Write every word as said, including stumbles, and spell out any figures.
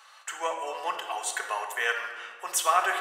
um- und ausgebaut werden, und zwar durch